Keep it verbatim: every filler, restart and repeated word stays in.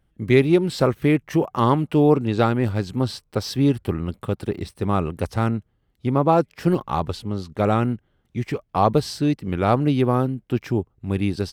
barium sulphate چھُ عام طور نظامِ ہضمَس تصویر تُلنہٕ خٲطرٕ استعمال گژھَان یہِ مواد چھُنہٕ آبس منٛز گلان یہِ چھُ آبس سۭتۍ مِلاونہٕ یِوان تہٕ چھُ مریضَس